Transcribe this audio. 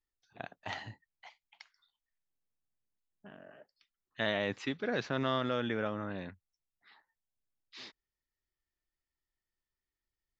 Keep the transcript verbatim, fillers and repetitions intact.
Eh, sí, pero eso no lo libra uno de...